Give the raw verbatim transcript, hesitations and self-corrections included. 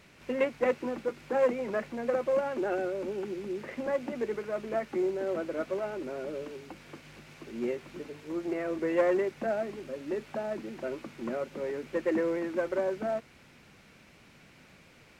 Летять на топтаринах, на гропланах, на гибрибраблях и на квадропланах. Если бы умел бы я летать, летать, там мертвую петлю изображать.